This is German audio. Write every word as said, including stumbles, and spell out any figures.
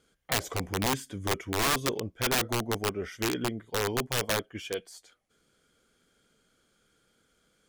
Als Komponist, Virtuose und Pädagoge wurde Schweling europaweit geschätzt.